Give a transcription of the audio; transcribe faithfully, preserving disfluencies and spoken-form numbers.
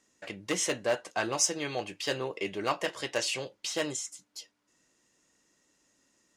Dès cette date à l'enseignement du piano et de l'interprétation pianistique.